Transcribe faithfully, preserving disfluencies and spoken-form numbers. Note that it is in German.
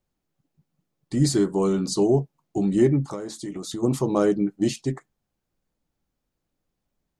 Diese wollen so um jeden Preis die Illusion vermeiden, wichtig